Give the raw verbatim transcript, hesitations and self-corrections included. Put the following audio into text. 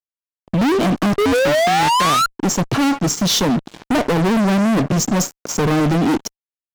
Being an artist in Singapore is a tough decision, let alone running a business surrounding it.